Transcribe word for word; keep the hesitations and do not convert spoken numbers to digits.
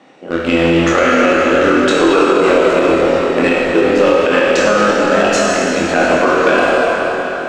Or again, you try to let to the left of the outfield, and it builds up and it turns, and that's and kind of work back.